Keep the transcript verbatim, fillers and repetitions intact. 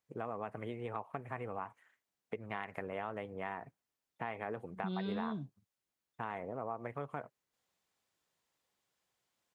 แล้วแบบว่าทำไมที่นี่เขาค่อนข้างที่แบบว่า เป็นงานกันแล้วอะไรเงี้ย ใช่ครับ แล้วผมตาอืมไปทีหลัง ม ใช่ แล้วแบบว่าไม่ค่อย ๆ